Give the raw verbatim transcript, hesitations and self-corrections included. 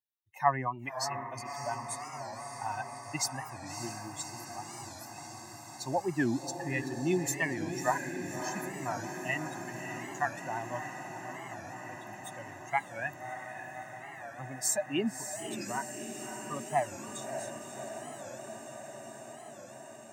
carry on mixing as it's bouncing. Uh, this method is really useful for that kind of thing. So what we do is create a new stereo track, shift command N to bring the tracks dialog, create a new stereo track there. I'm going to set the input to this track for a pair of buttons.